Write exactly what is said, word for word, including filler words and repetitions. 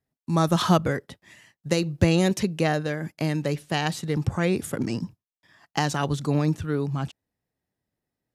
Mother Hubbard, they band together and they fasted and prayed for me as I was going through my